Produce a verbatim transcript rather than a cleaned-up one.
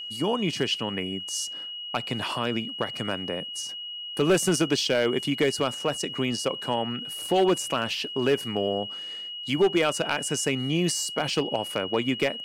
your nutritional needs, I can highly recommend it. For listeners of the show, if you go to athleticgreens.com forward slash live more, you will be able to access a new special offer where you get